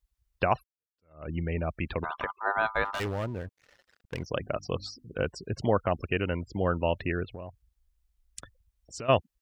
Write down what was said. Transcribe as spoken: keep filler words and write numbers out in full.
stuff. Uh, you may not be totally sure one or things like that. So it's, it's it's more complicated and it's more involved here as well. So